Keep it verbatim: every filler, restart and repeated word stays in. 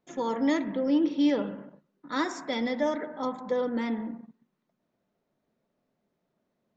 foreigner doing here?" asked another of the men.